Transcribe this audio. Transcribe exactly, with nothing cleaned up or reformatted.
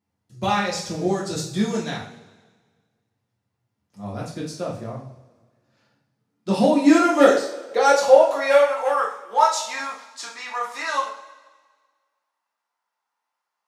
bias towards us doing that. Oh, that's good stuff, y'all. The whole universe, God's whole created order, wants you to be revealed